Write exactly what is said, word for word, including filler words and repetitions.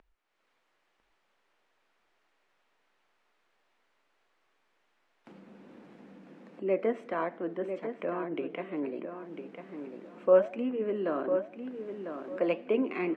Let us start with the chapter on data handling. Firstly, we will learn Firstly, we will learn collecting and